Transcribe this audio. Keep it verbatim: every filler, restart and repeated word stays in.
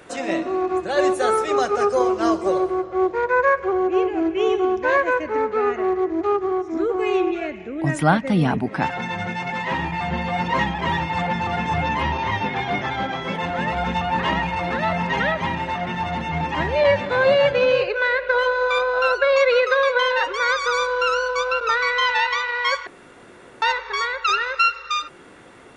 Čine, zdravica svima tako naokolo. Vino piju dvadeset drugara. Sluga im je Dunav. Od Zlata jabuka.